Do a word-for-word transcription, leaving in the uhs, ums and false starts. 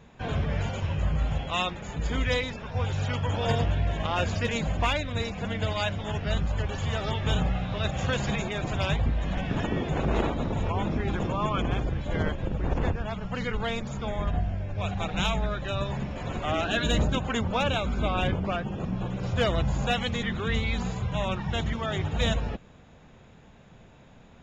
Um, two days before the Super Bowl, uh, city finally coming to life a little bit. It's good to see a little bit of electricity here tonight. Palm trees are blowing, that's for sure. We just got done having a pretty good rainstorm, what, about an hour ago. Uh, everything's still pretty wet outside, but still, it's seventy degrees on February fifth.